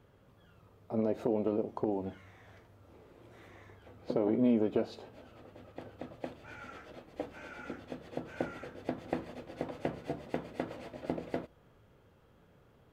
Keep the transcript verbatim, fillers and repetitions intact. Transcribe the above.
and they formed a little corner. So we can either just